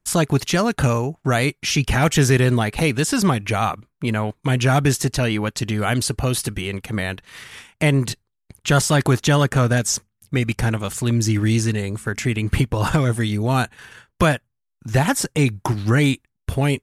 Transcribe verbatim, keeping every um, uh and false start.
it's like with Jellicoe, right? She couches it in like, hey, this is my job. You know, my job is to tell you what to do. I'm supposed to be in command. And just like with Jellicoe, that's maybe kind of a flimsy reasoning for treating people however you want. But that's a great point